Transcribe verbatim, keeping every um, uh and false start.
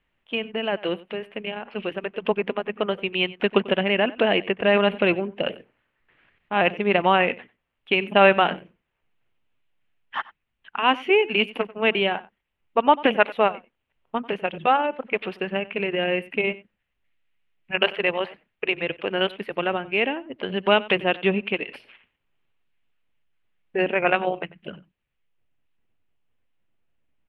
quién de las dos pues tenía supuestamente un poquito más de conocimiento de cultura general, pues ahí te trae unas preguntas. A ver si miramos a ver quién sabe más. Ah, sí, listo, ¿cómo diría? Vamos a empezar suave. Vamos a empezar suave porque pues usted sabe que la idea es que no nos tenemos primero, pues no nos pisemos la manguera. Entonces voy a empezar yo si quieres. Te regálame un momento.